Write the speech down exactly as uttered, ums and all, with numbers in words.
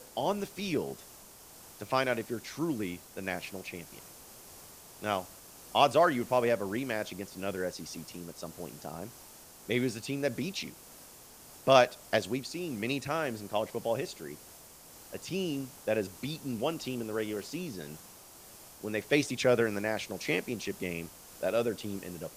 on the field to find out if you're truly the national champion. Now, odds are you would probably have a rematch against another S E C team at some point in time. Maybe it was the team that beat you. But as we've seen many times in college football history, a team that has beaten one team in the regular season, when they faced each other in the national championship game, that other team ended up